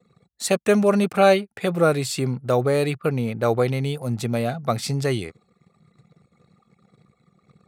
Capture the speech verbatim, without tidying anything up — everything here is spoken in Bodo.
सेप्टेम्बरनिफ्राय फेब्रुआरिसिम दावबायारिफोरनि दावबायनायनि अनजिमाया बांसिन जायो।